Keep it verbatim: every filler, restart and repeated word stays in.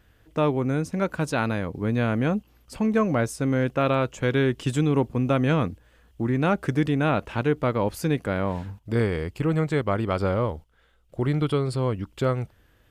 다고는 생각하지 않아요. 왜냐하면 성경 말씀을 따라 죄를 기준으로 본다면 우리나 그들이나 다를 바가 없으니까요. 네, 기론 형제의 말이 맞아요. 고린도전서 육 장